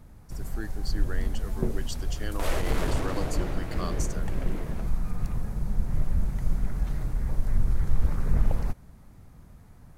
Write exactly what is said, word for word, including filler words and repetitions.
The frequency range over which the channel gain is relatively constant.